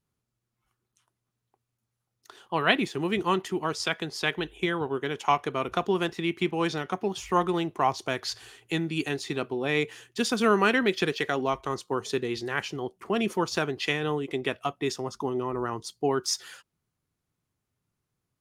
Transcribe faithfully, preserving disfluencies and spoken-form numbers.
Alrighty, so moving on to our second segment here, where we're going to talk about a couple of N T D P boys and a couple of struggling prospects in the N C double A. Just as a reminder, make sure to check out Locked On Sports Today's national twenty-four seven channel. You can get updates on what's going on around sports.